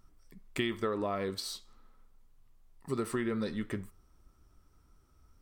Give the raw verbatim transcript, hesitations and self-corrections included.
gave their lives for the freedom that you could